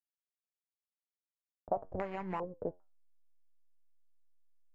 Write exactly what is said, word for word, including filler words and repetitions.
Как твоя мамка?